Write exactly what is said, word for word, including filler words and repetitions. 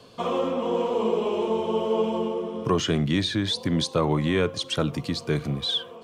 Προσεγγίσεις στη μυσταγωγία της ψαλτικής τέχνης.